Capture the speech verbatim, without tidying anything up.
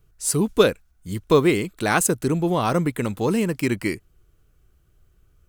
Super! இப்பவே கிளாஸ திரும்பவும் ஆரம்பிக்கணும் போல எனக்கு இருக்கு.